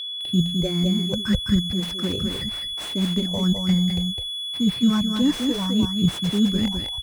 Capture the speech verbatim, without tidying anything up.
Keep them your utmost grace, said the old hag, since you are just like this true brother.